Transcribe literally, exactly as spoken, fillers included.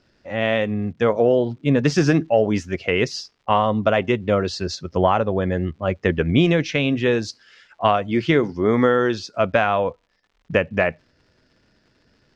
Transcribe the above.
And they're all, you know, this isn't always the case. Um, but I did notice this with a lot of the women, like their demeanor changes. Uh, you hear rumors about that, that